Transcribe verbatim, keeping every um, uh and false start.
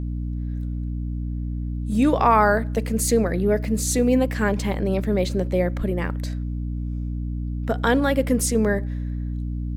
You are the consumer. You are consuming the content and the information that they are putting out. But unlike a consumer